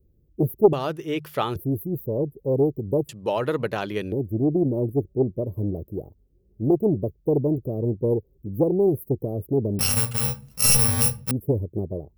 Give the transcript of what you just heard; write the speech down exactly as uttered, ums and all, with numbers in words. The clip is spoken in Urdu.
اس کے بعد ایک فرانسیسی فوج اور ایک ڈچ بارڈر بٹالین نے جنوبی مارجر پل پر حملہ کیا، لیکن بختربند کاروں پر جرمن اسٹوکاس میں بمباروں سے پیچھے ہٹنا پڑا۔